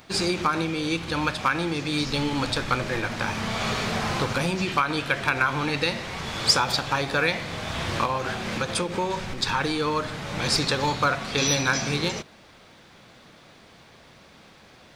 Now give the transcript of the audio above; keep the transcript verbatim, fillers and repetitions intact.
यही पानी में एक चम्मच पानी में भी डेंगू मच्छर पनपने लगता है। तो कहीं भी पानी इकट्ठा ना होने दें, साफ़ सफाई करें और बच्चों को झाड़ी और ऐसी जगहों पर खेलने ना भेजें।